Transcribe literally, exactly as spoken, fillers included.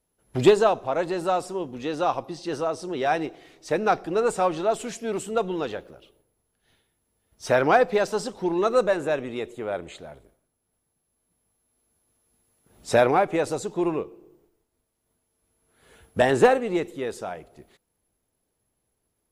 Bu ceza para cezası mı? Bu ceza hapis cezası mı? Yani senin hakkında da savcılar suç duyurusunda bulunacaklar. Sermaye Piyasası Kurulu'na da benzer bir yetki vermişlerdi. Sermaye Piyasası Kurulu benzer bir yetkiye sahipti.